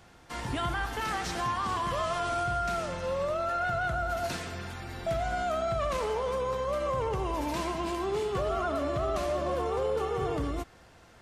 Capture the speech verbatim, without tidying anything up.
You're my flashlight.